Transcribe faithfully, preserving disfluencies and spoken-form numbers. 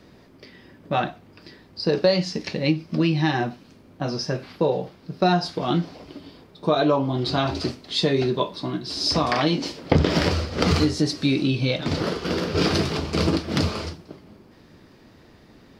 Right, so basically we have, as I said before, the first one, it's quite a long one, so I have to show you the box on its side, is this beauty here.